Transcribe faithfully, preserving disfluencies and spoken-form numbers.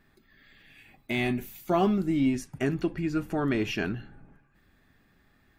And from these enthalpies of formation,